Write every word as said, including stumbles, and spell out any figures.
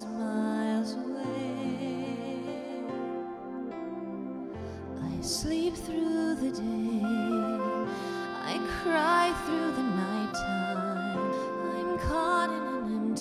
miles away. I sleep through the day, I cry through the night time. I'm caught in an empty